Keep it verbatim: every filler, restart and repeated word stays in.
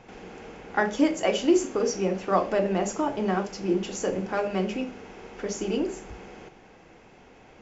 Are kids actually supposed to be enthralled by the mascot enough to be interested in parliamentary proceedings?